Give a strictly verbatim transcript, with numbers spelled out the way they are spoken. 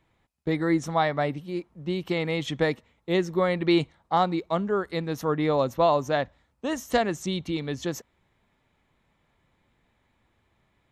Big reason why my D K Nation pick is going to be on the under in this ordeal as well, is that this Tennessee team is just